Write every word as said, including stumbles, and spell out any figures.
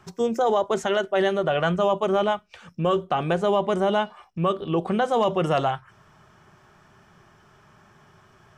वस्तूंचा वापर सगळ्यात पहिल्यांदा दगडांचा वापर झाला, मग तांब्याचा वापर झाला, मग लोखंडाचा वापर झाला